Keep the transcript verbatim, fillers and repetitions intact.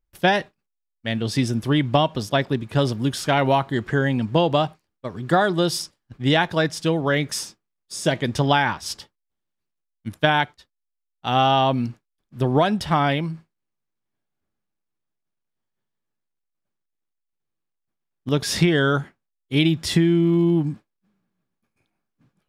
Fett. Mando Season three bump is likely because of Luke Skywalker appearing in Boba, but regardless, the Acolyte still ranks second to last. In fact, um, the runtime looks here, eighty-two,